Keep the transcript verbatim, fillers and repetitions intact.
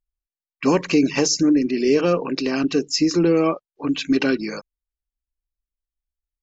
Dort ging Hess nun in die Lehre und lernte Ziseleur und Medailleur.